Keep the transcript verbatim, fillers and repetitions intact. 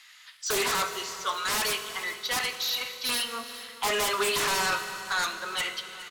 So we have this somatic, energetic shifting, and then we have um, the meditation.